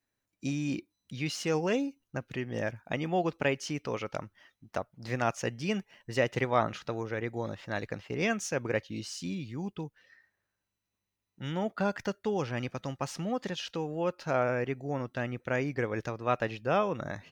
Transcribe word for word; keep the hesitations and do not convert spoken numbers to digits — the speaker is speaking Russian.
И ю си эл эй, например, они могут пройти тоже там, там двенадцать один, взять реванш у того же Орегона в финале конференции, обыграть ю эс си, Юту. Ну, как-то тоже они потом посмотрят, что вот Орегону-то они проигрывали там в два тачдауна,